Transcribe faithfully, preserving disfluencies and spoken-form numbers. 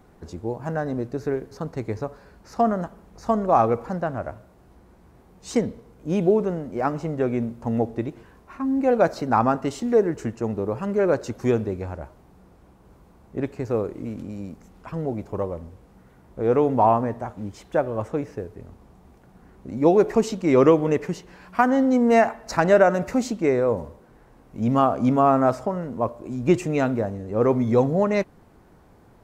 가지고 하나님의 뜻을 선택해서 선은, 선과 악을 판단하라. 신, 이 모든 양심적인 덕목들이 한결같이 남한테 신뢰를 줄 정도로 한결같이 구현되게 하라. 이렇게 해서 이, 이 항목이 돌아갑니다. 여러분 마음에 딱 이 십자가가 서 있어야 돼요. 요게 표식이에요. 여러분의 표식. 하느님의 자녀라는 표식이에요. 이마, 이마나 손, 막 이게 중요한 게 아니에요. 여러분 영혼의